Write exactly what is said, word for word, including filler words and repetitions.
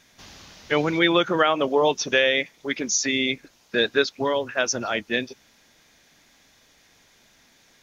You know, when we look around the world today, we can see that this world has an identity.